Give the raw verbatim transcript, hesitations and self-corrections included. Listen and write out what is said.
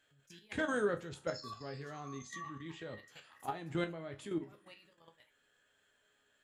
Career retrospectives right here on the Super Review Show. I am joined by my two